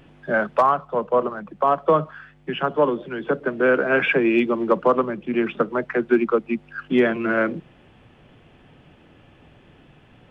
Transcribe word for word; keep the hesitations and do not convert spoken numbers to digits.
párttal, parlamenti párttal, és hát valószínű, hogy szeptember elsejéig, amíg a parlamenti ülésszak megkezdődik, addig ilyen